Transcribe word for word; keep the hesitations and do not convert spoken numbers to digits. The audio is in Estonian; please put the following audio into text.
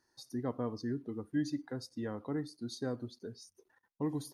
igapäevase jutuga füüsikast ja karistusseadustest, valgustame